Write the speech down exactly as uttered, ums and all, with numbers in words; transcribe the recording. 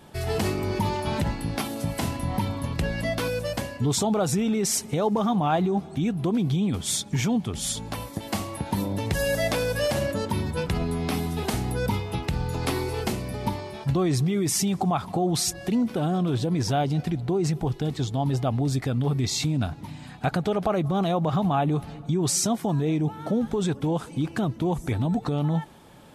No Som Brasilis, Elba Ramalho e Dominguinhos, juntos. dois mil e cinco marcou os trinta anos de amizade entre dois importantes nomes da música nordestina, a cantora paraibana Elba Ramalho e o sanfoneiro, compositor e cantor pernambucano